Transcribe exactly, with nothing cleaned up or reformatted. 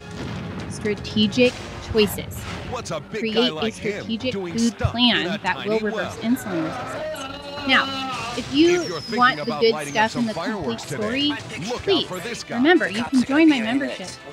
Strategic choices. What's a big Create guy like a strategic food plan that will reverse well. insulin resistance. Now, if you if want the good stuff in the complete story, today, please remember you can join my membership